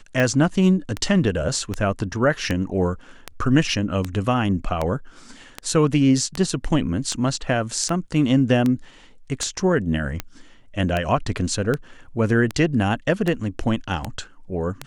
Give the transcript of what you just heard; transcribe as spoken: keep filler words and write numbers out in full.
as nothing attended us without the direction or permission of divine power, so these disappointments must have something in them extraordinary, and I ought to consider whether it did not evidently point out, or